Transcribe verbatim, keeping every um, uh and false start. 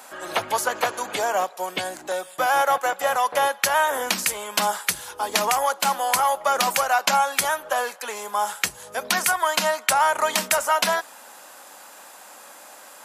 Las poses que tú quieras ponerte, pero prefiero que estés encima. Allá abajo está mojado, pero afuera caliente el clima. Empezamos en el carro y en casa del...